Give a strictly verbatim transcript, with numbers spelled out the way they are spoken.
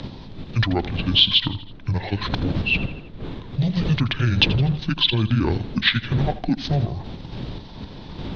interrupted his sister in a hushed voice. Lily entertains one fixed idea which she cannot put from her.